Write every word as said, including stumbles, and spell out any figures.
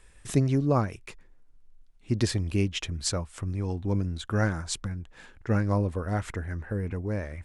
Anything you like." He disengaged himself from the old woman's grasp, and, drawing Oliver after him, hurried away.